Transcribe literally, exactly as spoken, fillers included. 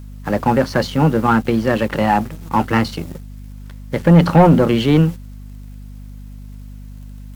à la conversation devant un paysage agréable en plein sud. Les fenêtres rondes d'origine